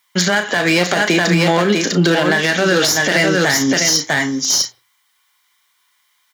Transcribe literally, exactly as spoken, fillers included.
Rosat havia patit molt durant la Guerra dels trenta anys.